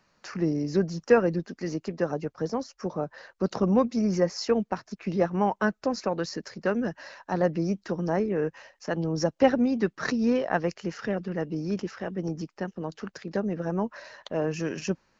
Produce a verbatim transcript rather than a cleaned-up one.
tous les auditeurs et de toutes les équipes de Radio Présence pour euh, votre mobilisation particulièrement intense lors de ce Triduum à l'abbaye de Tournaille. Euh, ça nous a permis de prier avec les frères de l'abbaye, les frères bénédictins pendant tout le Triduum et vraiment, euh, je, je